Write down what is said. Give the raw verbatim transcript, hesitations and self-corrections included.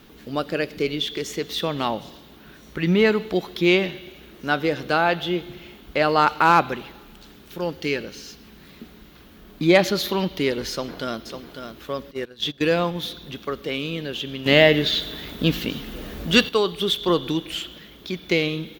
uma característica excepcional. Primeiro porque, na verdade, ela abre fronteiras. E essas fronteiras são tantas, são tantas, fronteiras de grãos, de proteínas, de minérios, enfim, de todos os produtos que têm